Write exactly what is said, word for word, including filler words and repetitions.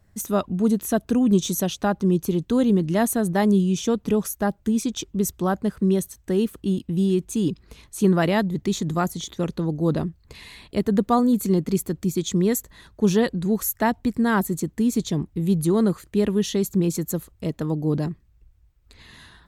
будет сотрудничать со штатами и территориями для создания еще триста тысяч бесплатных мест ТЭЙФ и ви эй ти с января две тысячи двадцать четвёртого года. Это дополнительные триста тысяч мест к уже двумстам пятнадцати тысячам, введенных в первые шесть месяцев этого года.